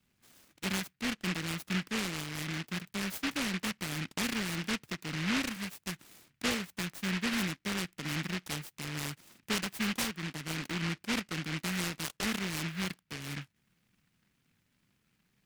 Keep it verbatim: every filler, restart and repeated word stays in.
Eräs portentalaisten puolueellinen kertoo syvään tapaan Orrean tutkitun murhasta puolustaakseen Johanna pelottoman rikosta ja tuodakseen kaikin tavoin ilmi Portentin taholta Orrean harttujen.